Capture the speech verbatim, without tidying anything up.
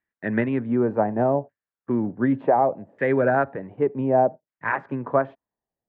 And many of you, as I know, who reach out and say what up and hit me up, asking questions,